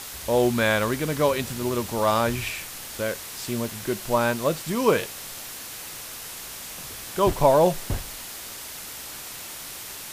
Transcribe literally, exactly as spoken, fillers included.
Oh man, are we gonna go into the little garage? Does that seem like a good plan? Let's do it. Go, Carl.